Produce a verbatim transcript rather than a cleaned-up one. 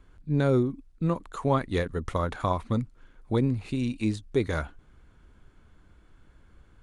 "No, not quite yet," replied Halfman. "When he is bigger."